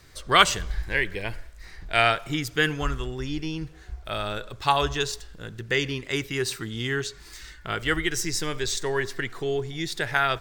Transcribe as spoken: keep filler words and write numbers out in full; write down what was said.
It's Russian. There you go. Uh, he's been one of the leading uh, apologists, uh, debating atheists for years. Uh, if you ever get to see some of his story, it's pretty cool. He used to have